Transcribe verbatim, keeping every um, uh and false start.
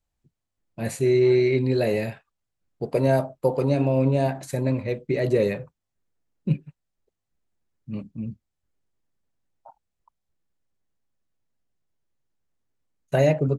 Masih inilah ya. Pokoknya pokoknya maunya seneng happy aja ya. Mm-mm. Saya